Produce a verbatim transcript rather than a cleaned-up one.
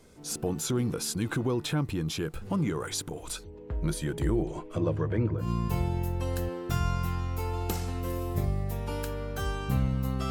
Sponsoring the Snooker World Championship on Eurosport. Monsieur Dior, a lover of England.